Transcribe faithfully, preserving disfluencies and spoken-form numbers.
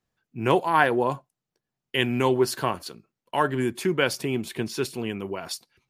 no Iowa, and no Wisconsin. Arguably the two best teams consistently in the West.